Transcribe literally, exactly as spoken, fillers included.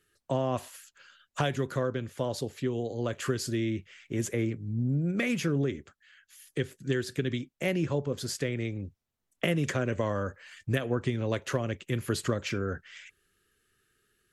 off hydrocarbon, fossil fuel electricity is a major leap if there's going to be any hope of sustaining any kind of our networking and electronic infrastructure